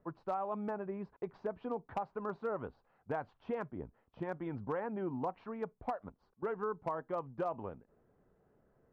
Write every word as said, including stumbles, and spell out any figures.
style amenities, exceptional customer service. That's Champion. Champion's brand new luxury apartments, River Park of Dublin.